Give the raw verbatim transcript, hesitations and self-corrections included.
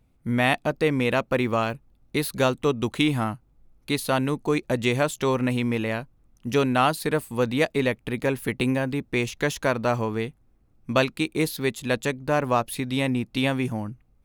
ਮੈਂ ਅਤੇ ਮੇਰਾ ਪਰਿਵਾਰ ਇਸ ਗੱਲ ਤੋਂ ਦੁਖੀ ਹਾਂ ਕਿ ਸਾਨੂੰ ਕੋਈ ਅਜਿਹਾ ਸਟੋਰ ਨਹੀਂ ਮਿਲਿਆ ਜੋ ਨਾ ਸਿਰਫ ਵਧੀਆ ਇਲੈਕਟ੍ਰੀਕਲ ਫਿਟਿੰਗਾਂ ਦੀ ਪੇਸ਼ਕਸ਼ ਕਰਦਾ ਹੋਵੇ ਬਲਕਿ ਇਸ ਵਿੱਚ ਲਚਕਦਾਰ ਵਾਪਸੀ ਦੀਆਂ ਨੀਤੀਆਂ ਵੀ ਹੋਣ।